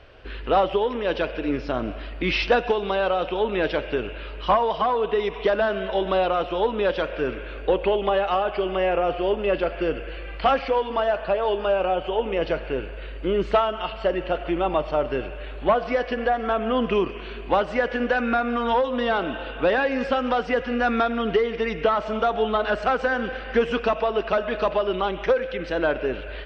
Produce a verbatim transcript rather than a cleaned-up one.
Razı olmayacaktır insan. İşlek olmaya razı olmayacaktır. Hav hav deyip gelen olmaya razı olmayacaktır. Ot olmaya, ağaç olmaya razı olmayacaktır. Taş olmaya, kaya olmaya razı olmayacaktır. İnsan ahsen-i takvime mazhardır. Vaziyetinden memnundur. Vaziyetinden memnun olmayan veya insan vaziyetinden memnun değildir iddiasında bulunan esasen gözü kapalı, kalbi kapalı nankör kimselerdir.